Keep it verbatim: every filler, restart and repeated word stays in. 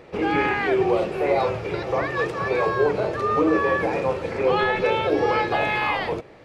If you do uh, stay out in front with clear water, with the down on the clear water all the way back.